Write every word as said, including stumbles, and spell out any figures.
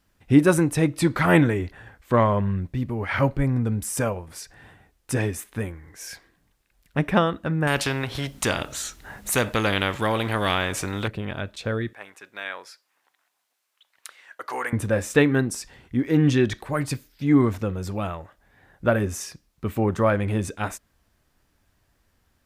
He doesn't take too kindly from people helping themselves to his things." "I can't imagine he does," said Bellona, rolling her eyes and looking at her cherry-painted nails. "According to their statements, you injured quite a few of them as well. That is, before driving his ass..."